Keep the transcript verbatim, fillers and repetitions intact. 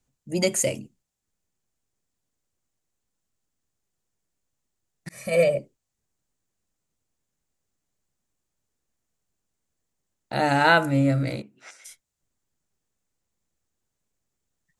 Vida que segue. É. Ah, amém, amém.